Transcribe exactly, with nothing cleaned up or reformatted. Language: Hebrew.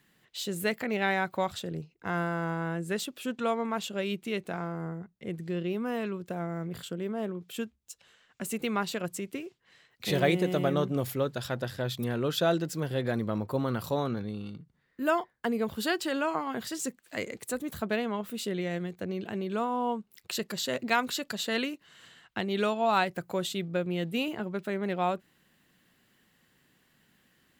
שזה כנראה היה הכוח שלי. זה שפשוט לא ממש ראיתי את האתגרים האלו, את המכשולים האלו, פשוט עשיתי מה שרציתי. כשראית את הבנות נופלות אחת אחרי השנייה, לא שאלת עצמך, רגע, אני במקום הנכון, אני... לא, אני גם חושבת שלא, אני חושבת שזה קצת מתחבר עם האופי שלי, האמת. אני, אני לא, כשקשה, גם כשקשה לי, אני לא רואה את הקושי במיידי, הרבה פעמים אני רואה